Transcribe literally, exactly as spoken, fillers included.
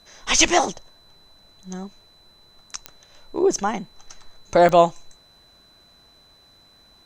I should build! No. Ooh, it's mine. Purple.